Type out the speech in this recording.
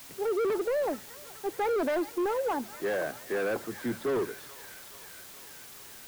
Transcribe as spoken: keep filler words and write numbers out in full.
Well, you look there. I tell you, there's no one. Yeah, yeah, that's what you told us.